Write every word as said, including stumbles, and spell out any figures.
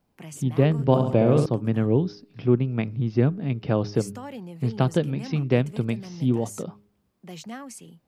He then bought barrels of minerals, including magnesium and calcium, and started mixing them to make seawater.